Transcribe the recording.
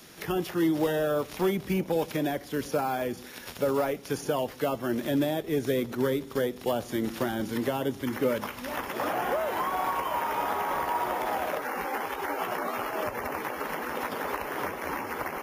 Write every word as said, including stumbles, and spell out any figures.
country where free people can exercise the right to self-govern, and that is a great, great blessing, friends, and God has been good.